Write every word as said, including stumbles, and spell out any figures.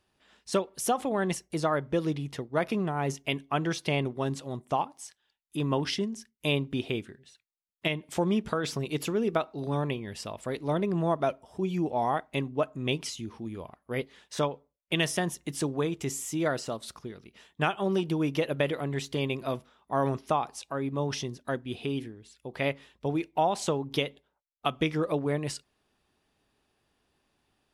So self-awareness is our ability to recognize and understand one's own thoughts, emotions, and behaviors. And for me personally, it's really about learning yourself, right? Learning more about who you are and what makes you who you are, right? So in a sense, it's a way to see ourselves clearly. Not only do we get a better understanding of our own thoughts, our emotions, our behaviors, okay? But we also get a bigger awareness